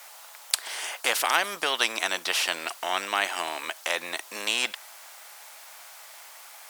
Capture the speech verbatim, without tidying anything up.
If I'm building an addition on my home and need